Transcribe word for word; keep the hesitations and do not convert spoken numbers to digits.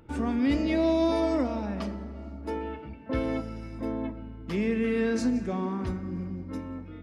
from in your eyes. It isn't gone.